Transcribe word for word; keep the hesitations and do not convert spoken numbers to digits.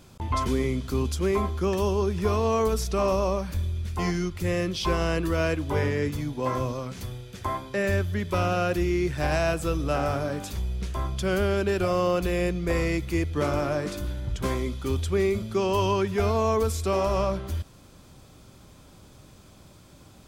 Twinkle, twinkle, you're a star. You can shine right where you are. Everybody has a light. Turn it on and make it bright. Twinkle, twinkle, you're a star.